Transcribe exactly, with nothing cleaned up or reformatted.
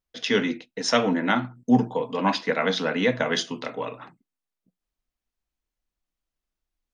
Bertsiorik ezagunena Urko donostiar abeslariak abestutakoa da.